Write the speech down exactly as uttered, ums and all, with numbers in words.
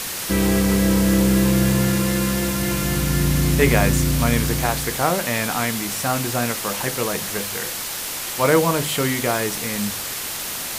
Hey guys, my name is Akash Thakar and I'm the sound designer for Hyperlight Drifter. What I want to show you guys in